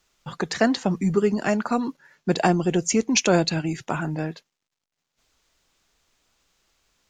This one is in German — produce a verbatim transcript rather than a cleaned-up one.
Auch getrennt vom übrigen Einkommen mit einem reduzierten Steuertarif behandelt.